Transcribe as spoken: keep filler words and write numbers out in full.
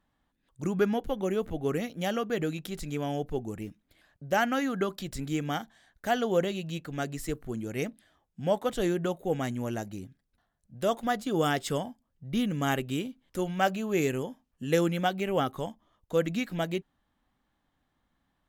Grube mopogore opogore nyalo bedo gi kit ngima mopogore. Dhano yudo kit ngima kaluwore gi gik ma gisepuonjore, moko to yudo kuom anyuolagi. Dhok ma ji wacho, din margi, thum ma giwero, lewni ma girwako, kod gik ma gi